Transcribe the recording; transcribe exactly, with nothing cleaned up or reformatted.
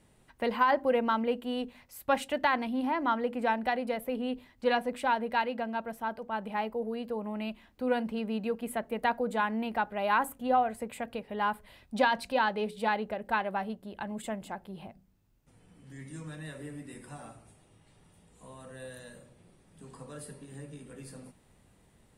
फिलहाल पूरे मामले की स्पष्टता नहीं है। मामले की जानकारी जैसे ही जिला शिक्षा अधिकारी गंगा प्रसाद उपाध्याय को हुई तो उन्होंने तुरंत ही वीडियो की सत्यता को जानने का प्रयास किया और शिक्षक के खिलाफ जांच के आदेश जारी कर कार्यवाही की अनुशंसा की है। वीडियो मैंने अभी अभी देखा और जो खबर छपी है कि बड़ी